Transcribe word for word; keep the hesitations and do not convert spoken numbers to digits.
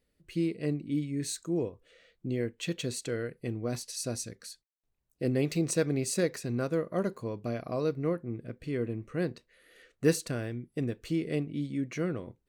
P N E U school near Chichester in West Sussex. In nineteen seventy-six, another article by Olive Norton appeared in print, this time in the P N E U Journal,